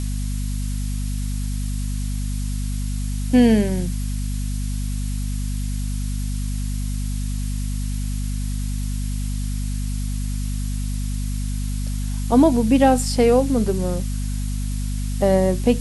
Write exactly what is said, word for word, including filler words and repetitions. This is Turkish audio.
Hımm. Ama bu biraz şey olmadı mı? Eee, pek